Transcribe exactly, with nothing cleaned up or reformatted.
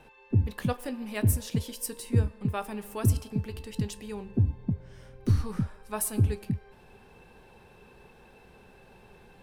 Mit klopfendem Herzen schlich ich zur Tür und warf einen vorsichtigen Blick durch den Spion. Puh, was ein Glück.